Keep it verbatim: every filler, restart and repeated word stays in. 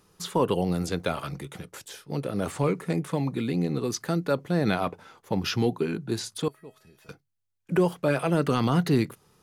Herausforderungen sind daran geknüpft und ein Erfolg hängt vom Gelingen riskanter Pläne ab, vom Schmuggel bis zur Fluchthilfe. Doch bei aller Dramatik